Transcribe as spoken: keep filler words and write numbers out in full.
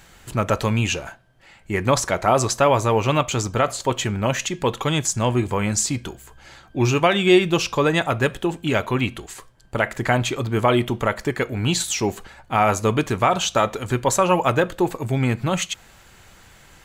na Datomirze. Jednostka ta została założona przez Bractwo Ciemności pod koniec nowych wojen Sithów. Używali jej do szkolenia adeptów i akolitów. Praktykanci odbywali tu praktykę u mistrzów, a zdobyty warsztat wyposażał adeptów w umiejętności